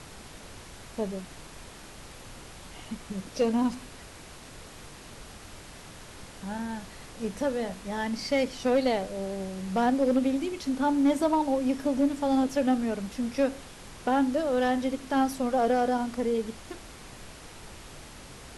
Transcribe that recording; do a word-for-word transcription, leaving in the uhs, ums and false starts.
Tabii. Canım. Ha, e, tabii yani şey şöyle e, ben de onu bildiğim için tam ne zaman o yıkıldığını falan hatırlamıyorum. Çünkü ben de öğrencilikten sonra ara ara Ankara'ya gittim.